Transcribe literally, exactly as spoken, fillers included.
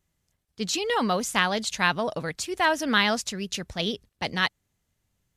Did you know most salads travel over two thousand miles to reach your plate, but not